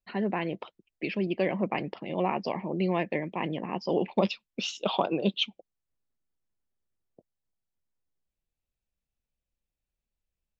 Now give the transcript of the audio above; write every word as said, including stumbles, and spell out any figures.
他就把你朋，比如说一个人会把你朋友拉走，然后另外一个人把你拉走，我就不喜欢那种。